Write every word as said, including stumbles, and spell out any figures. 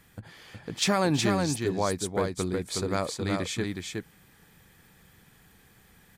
It challenges, challenges the widespread, the widespread beliefs, beliefs about leadership. leadership.